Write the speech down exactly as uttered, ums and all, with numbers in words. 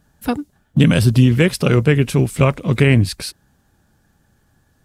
for dem? Jamen altså, de vækster jo begge to flot organisk.